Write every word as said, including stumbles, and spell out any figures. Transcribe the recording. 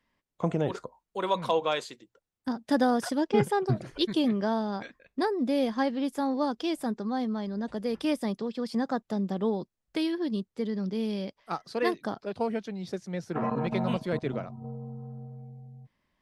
関係ないですか？俺は顔返しって言った。あ、ただ柴犬さんの意見がなんでハイブリさんは K さんとマイマイの中で K さんに投票しなかったんだろうっていうふうに言ってるので、あ、それなんか投票中に説明するわ。梅犬が間違えてるから。